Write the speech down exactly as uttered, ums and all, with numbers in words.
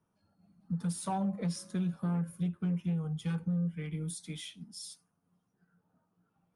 The song is still heard frequently on German radio stations.